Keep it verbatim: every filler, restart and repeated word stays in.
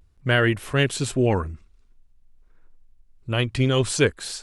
Married Frances Warren. nineteen oh six.